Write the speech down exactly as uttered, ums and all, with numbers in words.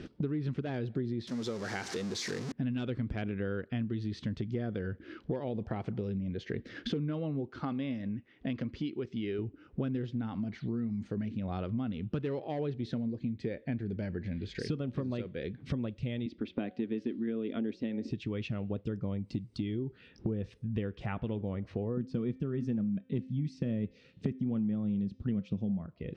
The reason for that is Breeze Eastern was over half the industry, and another competitor and Breeze Eastern together were all the profitability in the industry. So no one will come in and compete with you when there's not much room for making a lot of money. But there will always be someone looking to enter the beverage industry. So then from like so big. from like Tandy's perspective, is it really understanding the situation on what they're going to do with their capital going forward? So if there isn't a, if you say fifty-one million is pretty much the whole market,